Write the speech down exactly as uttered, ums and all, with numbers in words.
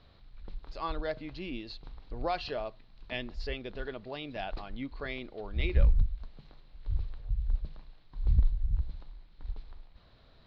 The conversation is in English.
on refugees, Russia, and saying that they're going to blame that on Ukraine or NATO.